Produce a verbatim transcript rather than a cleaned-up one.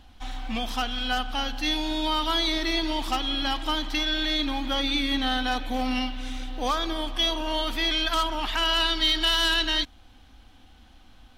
مخلقة وغير مخلقة لنبين لكم ونقر في الأرحام ما نشاء